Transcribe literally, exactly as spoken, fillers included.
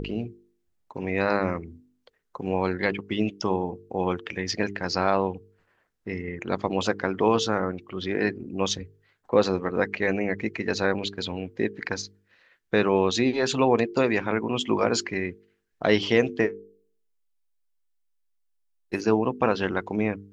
aquí, comida como el gallo pinto o el que le dicen el casado, eh, la famosa caldosa, o inclusive, no sé, cosas, ¿verdad? Que venden aquí que ya sabemos que son típicas. Pero sí, eso es lo bonito de viajar a algunos lugares que hay gente, es de uno para hacer la comida.